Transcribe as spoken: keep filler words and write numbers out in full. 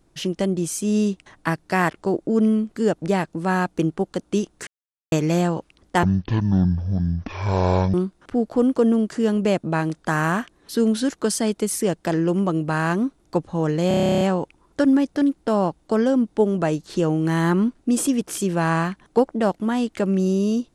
วอชิงตัน ดี ซี อากาศก็อุ่นเกือบอยากว่าเป็นปกติแต่แล้วตามถนนหนทางผู้คนก็นุ่งเครื่องแบบบางตาสูงสุดก็ใส่แต่เสื้อกันลมบางๆก็พอแล้วต้นไม้ต้นตอกก็เริ่มปงใบเขียวงามมีชีวิตชีวากกดอกไม้ก็มี